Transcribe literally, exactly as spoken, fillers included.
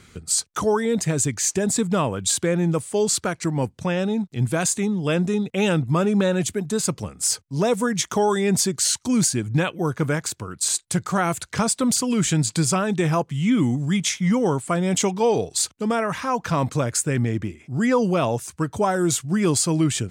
Corient has extensive knowledge spanning the full spectrum of planning, investing, lending, and money management disciplines. Leverage Corient's exclusive network of experts to craft custom solutions designed to help you reach your financial goals, no matter how complex they may be. Real wealth requires real solutions.